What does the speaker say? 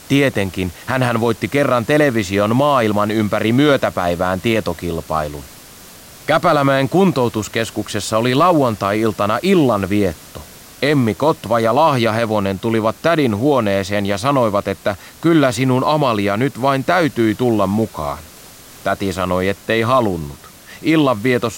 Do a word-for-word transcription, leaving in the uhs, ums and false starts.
Tietenkin, hänhän voitti kerran television maailman ympäri myötäpäivään tietokilpailun. Käpälämäen kuntoutuskeskuksessa oli lauantai-iltana illanvietto. Emmi Kotva ja Lahjahevonen tulivat tädin huoneeseen ja sanoivat, että kyllä sinun Amalia nyt vain täytyi tulla mukaan. Täti sanoi, ettei halunnut. Illanvietos